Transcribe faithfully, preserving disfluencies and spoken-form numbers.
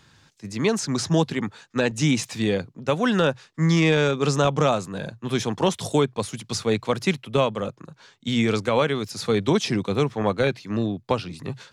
деменции мы смотрим на действие довольно не разнообразное. Ну, то есть он просто ходит, по сути, по своей квартире туда-обратно и разговаривает со своей дочерью, которая помогает ему по жизни.